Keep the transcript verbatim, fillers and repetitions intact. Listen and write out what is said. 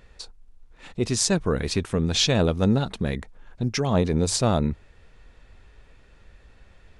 It is separated from the shell of the nutmeg and dried in the sun.